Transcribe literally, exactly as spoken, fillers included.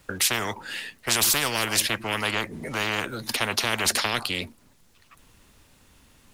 too, because you'll see a lot of these people when they get they kind of tagged as cocky.